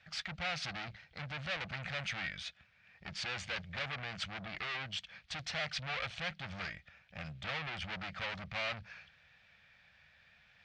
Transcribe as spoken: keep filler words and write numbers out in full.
capacity in developing countries. It says that governments will be urged to tax more effectively, and donors will be called upon